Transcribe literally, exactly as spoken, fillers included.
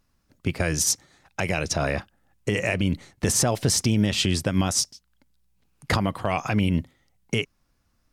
because I got to tell you, I mean, the self-esteem issues that must come across. I mean, it